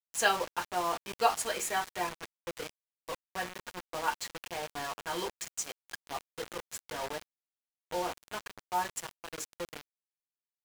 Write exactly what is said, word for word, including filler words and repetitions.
So I thought, you've got to let yourself down with it. But when the couple actually came out, and I looked at it, I thought, it looks going. Oh, I'm not going to find out what he's doing.